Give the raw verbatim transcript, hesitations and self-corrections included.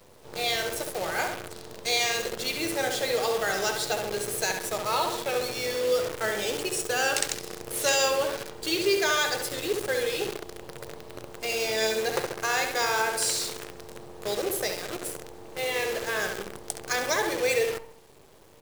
and Sephora. And G B is going to show you all of our Lush stuff in just a sec. So I'll show you our Yankee stuff. So Gigi got a Tutti Frutti, and I got Golden Sands. And um, I'm glad we waited